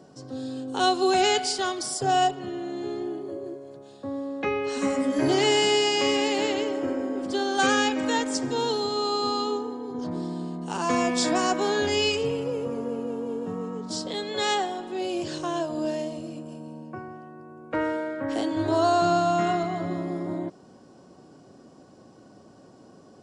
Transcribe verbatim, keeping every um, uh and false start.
of which I'm certain I've lived a life that's full. I travel each and every highway and more.